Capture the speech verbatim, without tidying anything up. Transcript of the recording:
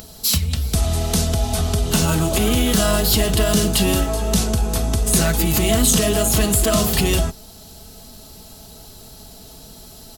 Hallo Ela, ich hätte einen Tipp. Sag wie wär's, stell das Fenster auf Kipp.